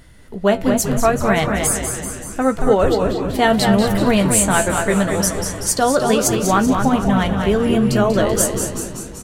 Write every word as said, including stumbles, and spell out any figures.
Weapons programs. A report found North Korean cyber criminals stole at least one point nine billion dollars